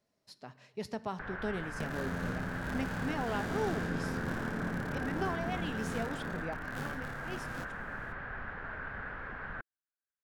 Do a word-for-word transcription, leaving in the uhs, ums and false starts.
jos tapahtuu todellisia voittoja. Me, me ollaan ruumis. Emme me ole erillisiä uskovia. Me olemme Kristus.